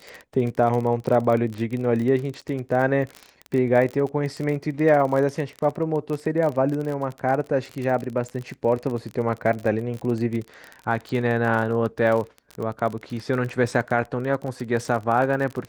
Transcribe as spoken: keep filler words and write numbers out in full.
tentar arrumar um trabalho digno ali, a gente tentar, né, pegar e ter o conhecimento ideal. Mas assim, acho que para promotor seria válido, né, uma carta, acho que já abre bastante porta você ter uma carta ali, né, inclusive aqui, né, na, no hotel, eu acabo que se eu não tivesse a carta eu não ia conseguir essa vaga, né, porque